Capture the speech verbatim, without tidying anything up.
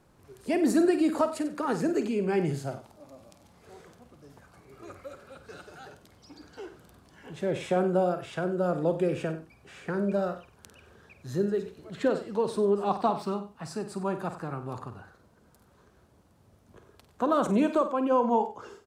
ये जिंदगी खत कह जिंदगी मान हिसाब शानदार शानदार लोकेशन शानदार जिंदगी यह गो सोन आफ्ताब साहब अस सुबह कत कर बाखुदा तलाश नीतो पो